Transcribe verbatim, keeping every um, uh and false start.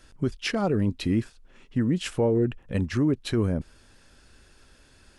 With chattering teeth, he reached forward and drew it to him.